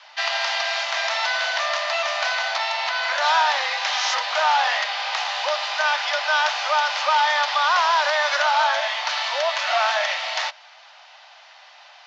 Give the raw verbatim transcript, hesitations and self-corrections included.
Грай, шукай, ознак юнацтва твоя мара. Грай, о, грай.